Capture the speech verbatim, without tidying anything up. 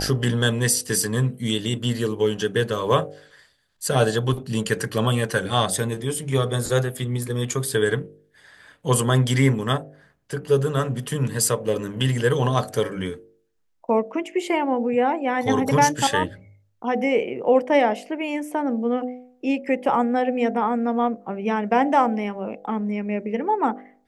şu bilmem ne sitesinin üyeliği bir yıl boyunca bedava. Sadece bu linke tıklaman yeterli. Aa, sen de diyorsun ki ya ben zaten film izlemeyi çok severim. O zaman gireyim buna. Tıkladığın an bütün hesaplarının bilgileri ona aktarılıyor. Korkunç bir şey ama bu ya. Yani hani ben Korkunç bir tamam, şey. hadi orta yaşlı bir insanım. Bunu iyi kötü anlarım ya da anlamam. Yani ben de anlayam anlayamayabilirim ama